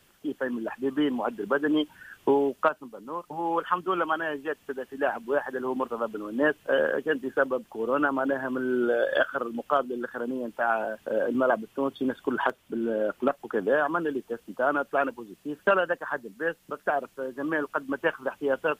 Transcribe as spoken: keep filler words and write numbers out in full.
كيف فهيم الحبيبي المعد البدني وقاسم بنور، والحمد لله معناها جات في لاعب واحد اللي هو مرتضى بن وناس آه كانت بسبب كورونا معناها من اخر المقابله الاخرانيه نتاع الملعب التونسي الناس كل حس بالقلق وكذا، عملنا لي تيست نتاعنا طلعنا بوزيتيف، كان هذاك حد الباس بس تعرف جميع قد ما تاخذ احتياطات